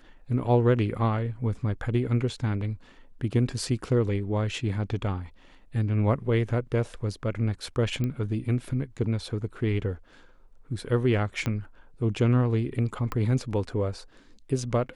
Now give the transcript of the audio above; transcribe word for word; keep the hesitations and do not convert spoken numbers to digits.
and already I, with my petty understanding, begin to see clearly why she had to die, and in what way that death was but an expression of the infinite goodness of the Creator, whose every action, though generally incomprehensible to us, is but